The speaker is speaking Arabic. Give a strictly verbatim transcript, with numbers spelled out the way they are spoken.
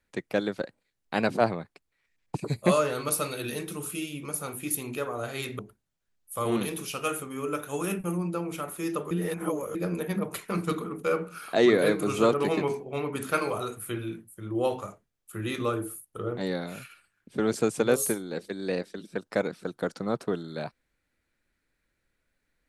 تتكلم في... انا فاهمك. اه يعني مثلا الانترو فيه مثلا فيه سنجاب على هيئه بالون، امم. فالانترو شغال فبيقول لك هو ايه البالون ده ومش عارف ايه، طب ايه اللي هو جه من هنا والكلام ده كله فاهم. ايوه ايوه والانترو شغال بالظبط وهم كده. وهم بيتخانقوا على في ال... في الواقع، في الريل لايف تمام. ايوه في المسلسلات بس ال... في ال... في ال... في, الكر... في الكرتونات وال...